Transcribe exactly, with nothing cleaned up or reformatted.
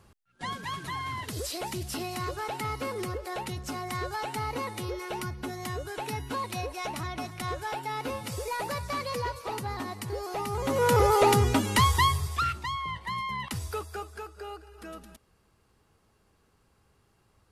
पीछे पीछे आवता रे मोटो के चलावता रे बिना मतलब के करे जा धड़कावता रे लगता रे लफवा तू